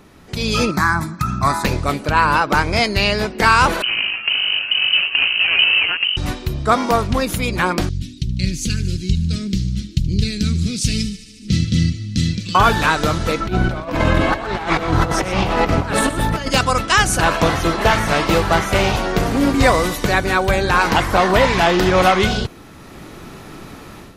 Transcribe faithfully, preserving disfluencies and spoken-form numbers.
O se encontraban en el café con voz muy fina. El saludito de don José. Hola, don Pepito. Hola, don José. Asusta ya por casa. Por su casa yo pasé. Vio usted a mi abuela. A su abuela y yo la vi.